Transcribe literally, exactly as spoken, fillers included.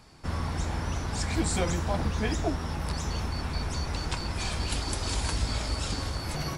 It's killed so many fucking people.